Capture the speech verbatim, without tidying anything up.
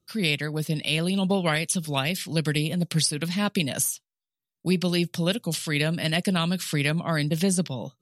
Creator with inalienable rights of life, liberty, and the pursuit of happiness. We believe political freedom and economic freedom are indivisible.